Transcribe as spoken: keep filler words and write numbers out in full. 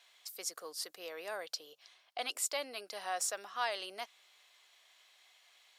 physical superiority and extending to her some highly necessary